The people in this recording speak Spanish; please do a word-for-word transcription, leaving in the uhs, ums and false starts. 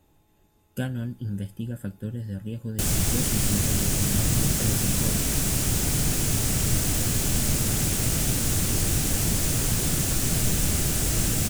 Cannon investiga factores de riesgo de psicosis en los receptores.